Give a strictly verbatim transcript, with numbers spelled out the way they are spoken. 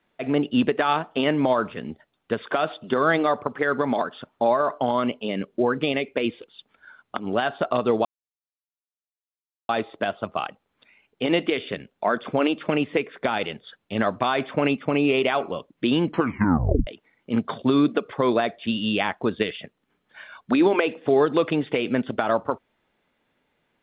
segment EBITDA and margin discussed during our prepared remarks are on an organic basis, unless otherwise specified. In addition, our twenty twenty-six guidance and our by twenty twenty-eight outlook being presented include the Prolec G E acquisition. We will make forward-looking statements about our